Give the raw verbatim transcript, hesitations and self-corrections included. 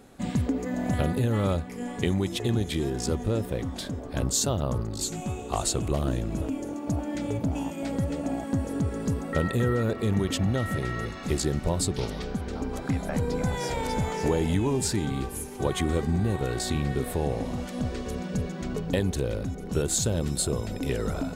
An era in which images are perfect and sounds are sublime. An era in which nothing is impossible. Where you will see what you have never seen before. Enter the Samsung era.